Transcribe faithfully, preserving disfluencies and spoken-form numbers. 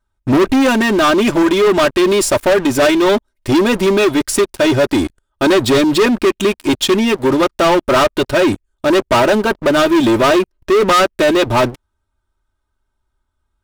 મોટી અને નાની હોડીઓ માટેની સફળ ડિઝાઇનો ધીમે ધીમે વિકસિત થઈ હતી અને જેમ જેમ કેટલીક ઇચ્છનીય ગુણવત્તાઓ પ્રાપ્ત થઈ અને પારંગત બનાવી લેવાઈ તે બાદ તેને ભાગ્ય